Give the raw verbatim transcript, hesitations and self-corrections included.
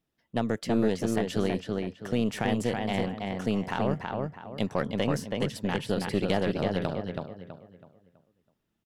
Number two Number is two essentially, is essentially clean transit, clean transit and, and clean power. Clean power. Important, Important things. things. They just match those two together. together. They don't. They don't.